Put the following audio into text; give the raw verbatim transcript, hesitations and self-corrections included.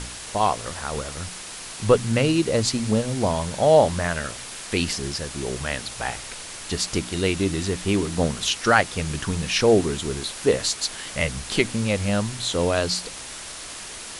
father, however, but made as he went along all manner of faces at the old man's back, gesticulated as if he were going to strike him between the shoulders with his fists, and kicking at him so as to